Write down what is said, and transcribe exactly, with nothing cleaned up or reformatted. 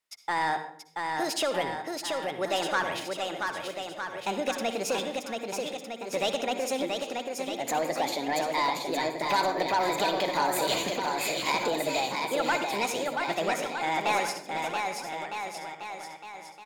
Uh, uh, whose children? Whose children would they impoverish? Would they impoverish? Would they impoverish? And who gets to make the decision? Who gets to make the decision? Do they get to make the decision? Do they get to make the decision? That's always the question, right? Uh, you know, the problem, the problem is getting good policy. Good policy at the end of the day. You know, markets are messy, but they work. Uh, as, uh, as, uh, as, as, as